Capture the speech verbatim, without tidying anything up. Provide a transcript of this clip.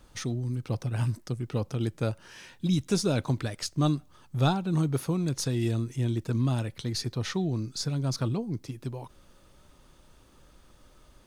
vi pratar räntor, vi pratar lite, lite sådär komplext. Men världen har ju befunnit sig i en, i en lite märklig situation sedan ganska lång tid tillbaka.